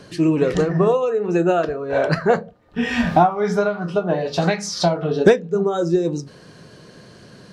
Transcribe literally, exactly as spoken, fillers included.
शुरू हो जाता है, बहुत ही मजेदार है वो यार। हाँ वो इस तरह मतलब है अचानक स्टार्ट हो जाता है एकदम, आज जो है